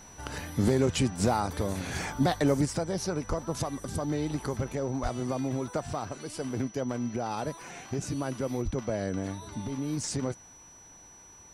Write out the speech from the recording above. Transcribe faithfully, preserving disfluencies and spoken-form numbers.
Velocizzato. Beh, l'ho visto adesso, ricordo fam famelico, perché avevamo molta fame, siamo venuti a mangiare e si mangia molto bene, benissimo.